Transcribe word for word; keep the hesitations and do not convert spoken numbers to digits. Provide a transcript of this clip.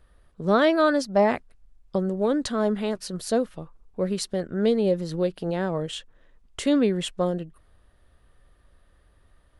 Lying on his back on the one-time handsome sofa where he spent many of his waking hours, Toomey responded,